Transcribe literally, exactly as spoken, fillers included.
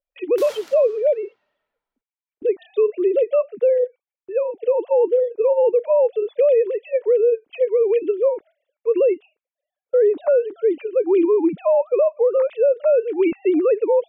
It was not just totally honey. Like, totally, like, up there. You know, you know, all their, all their balls to the sky and, like, check where the, check where the wind is up. But, like, very intelligent creatures, like, we, we talk a lot more, like, as, as we see, like, the most